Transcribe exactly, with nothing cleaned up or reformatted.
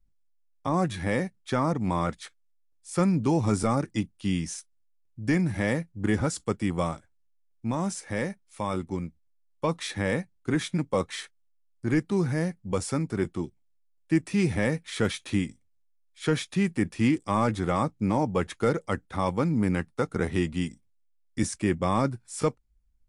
आज है चार मार्च सन दो हजार इक्कीस। दिन है बृहस्पतिवार। मास है फाल्गुन। पक्ष है कृष्ण पक्ष। ऋतु है बसंत ऋतु। तिथि है षष्ठी। षष्ठी तिथि आज रात नौ बजकर अट्ठावन मिनट तक रहेगी। इसके बाद सब